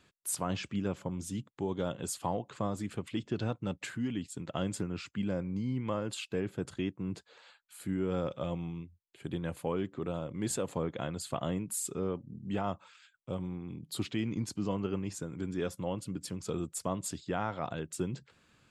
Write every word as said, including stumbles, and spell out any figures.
zwei Spieler vom Siegburger S V quasi verpflichtet hat. Natürlich sind einzelne Spieler niemals stellvertretend für ähm, für den Erfolg oder Misserfolg eines Vereins äh, ja ähm, zu stehen, insbesondere nicht, wenn sie erst neunzehn beziehungsweise zwanzig Jahre alt sind.